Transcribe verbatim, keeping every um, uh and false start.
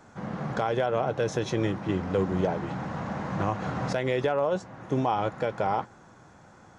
ကားကြတော့အသက်၁၈နှစ်ပြည့်လောက်လို့ရပြီနော်ဆိုင်ငယ်ကြတော့သူ့မှာကက်က